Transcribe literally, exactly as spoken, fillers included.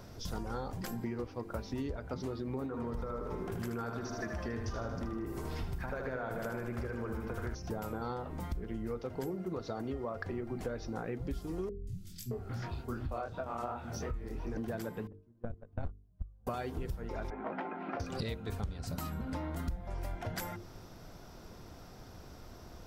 sana biro fokasi akkasumas immoo namoota United States keessaati karaa garaa garaa na deeggaran waldoota kiristaanaa hiriyoota koo hunduma isaanii waaqayyo guddaa isin haa eebbisu. Ulfaadhaa isin jaalladha jaalladha baay'ee fayyaa ta'e eebbifamee asaafi.